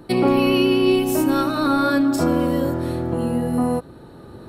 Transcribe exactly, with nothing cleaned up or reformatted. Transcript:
peace until you